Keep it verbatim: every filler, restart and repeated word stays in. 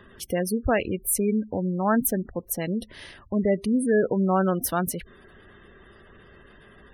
der Super E zehn um neunzehn Prozent und der Diesel um neunundzwanzig Prozent.